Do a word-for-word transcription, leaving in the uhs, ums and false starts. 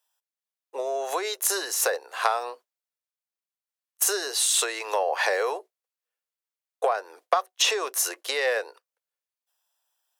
牛尾子成行，子随我後，關北手之間，